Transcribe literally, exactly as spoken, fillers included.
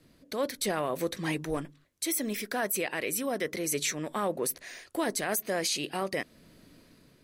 Tot ce au avut mai bun. Ce semnificație are ziua de treizeci și unu august? Cu aceasta și alte